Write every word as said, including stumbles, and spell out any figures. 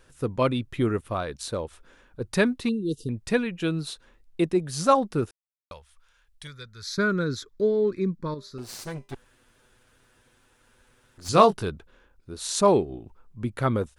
The body purify itself. Attempting with intelligence, it exalteth itself. To the discerners all impulses sanctify. Exalted, the soul becometh